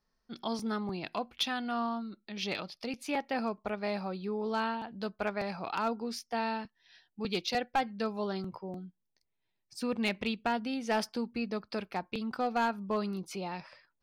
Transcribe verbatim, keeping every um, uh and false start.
Oznamuje občanom, že od tridsiateho prvého júla do prvého augusta bude čerpať dovolenku. Súrne prípady zastúpi doktorka Pinková v Bojniciach.